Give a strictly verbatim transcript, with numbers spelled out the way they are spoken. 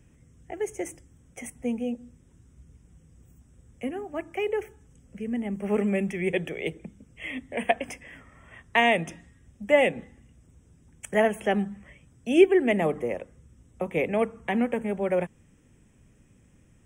I was just, just thinking, you know, what kind of women empowerment we are doing, right? And then there are some evil men out there. Okay, not, I'm not talking about our